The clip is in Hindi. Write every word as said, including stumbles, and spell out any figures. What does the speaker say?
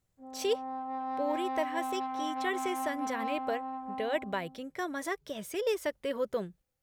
छी! पूरी तरह से कीचड़ से सन जाने पर डर्ट बाइकिंग का मजा कैसे ले सकते हो तुम?